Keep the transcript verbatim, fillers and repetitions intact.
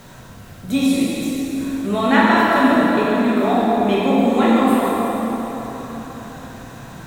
dix-huit. Mon appartement est plus grand, mais beaucoup moins confortable.